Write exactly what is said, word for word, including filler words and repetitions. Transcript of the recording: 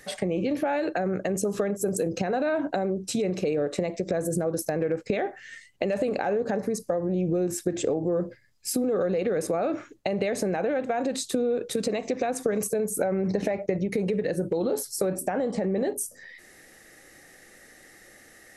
Canadian trial. Um, and so, for instance, in Canada, um, T N K or tenecteplase is now the standard of care. And I think other countries probably will switch over sooner or later as well. And there's another advantage to, to tenecteplase, for instance, um, the fact that you can give it as a bolus. So it's done in ten minutes.